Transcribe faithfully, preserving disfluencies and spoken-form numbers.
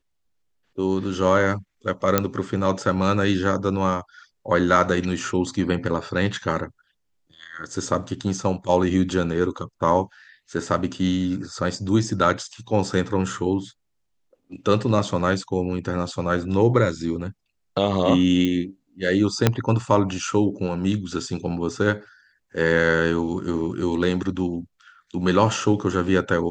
Tudo jóia. Preparando para o final de semana e já dando uma olhada aí nos shows que vem pela frente, cara. Você sabe que aqui em São Paulo e Rio de Janeiro, capital, você sabe que são as duas cidades que concentram shows, tanto nacionais como internacionais, no Brasil, né? Aham. E, e aí eu sempre, quando falo de show com amigos, assim como você, é, eu, eu, eu lembro do, do melhor show que eu já vi até